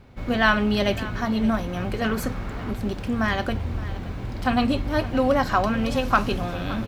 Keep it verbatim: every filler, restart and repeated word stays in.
เวลามันมีอะไรผิดพลาดนิดหน่อยเงี้ยมันก็จะรู้สึกหงุดหงิดขึ้นมาแล้วก็ทั้งทั้งที่ถ้ารู้แหละค่ะว่ามันไม่ใช่ความผิดของ